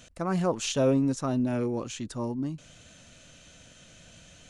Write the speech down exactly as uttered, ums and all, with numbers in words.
Can I help showing that I know what she told me?